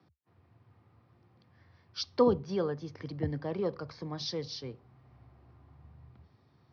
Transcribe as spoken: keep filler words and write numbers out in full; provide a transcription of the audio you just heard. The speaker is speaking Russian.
что делать если ребенок орет как сумасшедший